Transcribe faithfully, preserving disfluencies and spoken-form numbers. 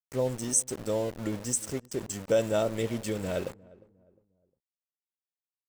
clandestine dans le district du Banat méridional.